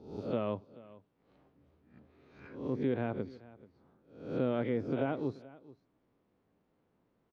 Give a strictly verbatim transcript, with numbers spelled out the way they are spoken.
So we'll see what happens. So, okay, so that was